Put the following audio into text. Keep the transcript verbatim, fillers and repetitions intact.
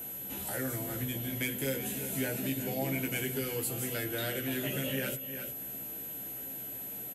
I don't know. I mean, in America, you have to be born in America or something like that. I mean, every country has.